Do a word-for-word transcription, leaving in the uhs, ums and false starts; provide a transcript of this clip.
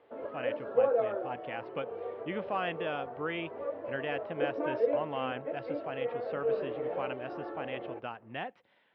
Financial Flight Plan podcast. But you can find uh, Bree and her dad, Tim Estes, online, Estes Financial Services. You can find them at estes financial dot net.